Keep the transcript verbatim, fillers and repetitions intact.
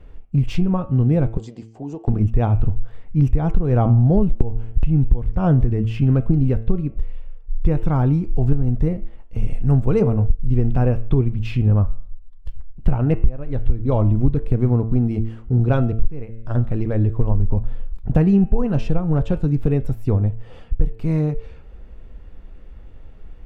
Il cinema non era così diffuso come il teatro. Il teatro era molto più importante del cinema e quindi gli attori teatrali ovviamente eh, non volevano diventare attori di cinema, tranne per gli attori di Hollywood, che avevano quindi un grande potere anche a livello economico. Da lì in poi nascerà una certa differenziazione, perché